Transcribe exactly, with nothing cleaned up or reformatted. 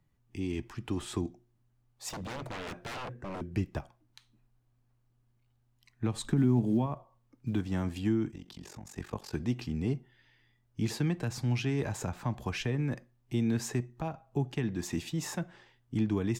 est plutôt sot, si bien qu'on l'appelle dans le bêta. Lorsque le roi devient vieux et qu'il sent ses forces décliner, il se met à songer à sa fin prochaine et ne sait pas auquel de ses fils il doit laisser